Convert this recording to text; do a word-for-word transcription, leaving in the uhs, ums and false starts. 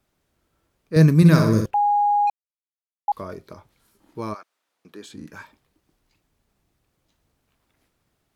En minä ole kaita, vaan tesiä.